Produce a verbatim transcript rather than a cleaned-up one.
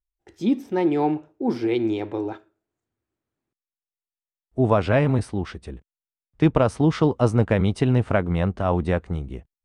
Птиц на нем уже не было. Уважаемый слушатель, ты прослушал ознакомительный фрагмент аудиокниги.